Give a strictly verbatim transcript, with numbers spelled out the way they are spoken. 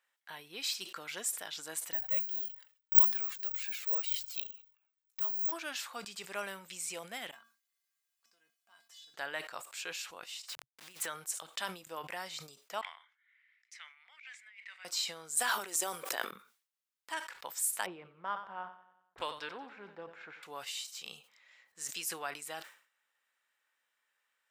A jeśli korzystasz ze strategii podróż do przyszłości, to możesz wchodzić w rolę wizjonera, który patrzy daleko w przyszłość, widząc oczami wyobraźni to, co może znajdować się za horyzontem. Tak powstaje mapa podróży do przyszłości z wizualizacją